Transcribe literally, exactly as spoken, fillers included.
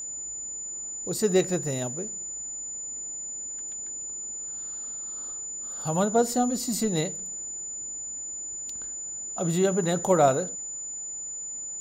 उसे देख लेते हैं। यहाँ पे हमारे पास यहाँ पे सीसी ने अभी जो यहाँ पे नया कोड आ रहा है